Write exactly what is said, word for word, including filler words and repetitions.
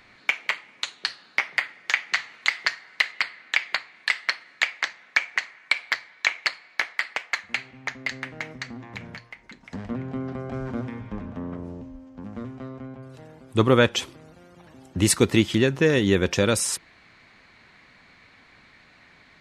Dobro veče. Disko tri hiljade je večeras